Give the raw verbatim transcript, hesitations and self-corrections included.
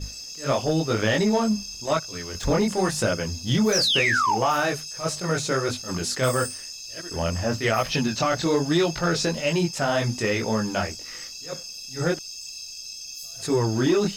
Get a hold of anyone? Luckily, with twenty-four seven U S based live customer service from Discover, everyone has the option to talk to a real person anytime, day or night. Yep, you heard to a real